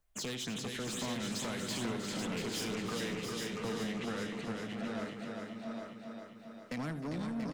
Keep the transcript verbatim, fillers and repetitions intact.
Station's the first song on side two, which is a great, great, great, great, great, great. Am I wrong?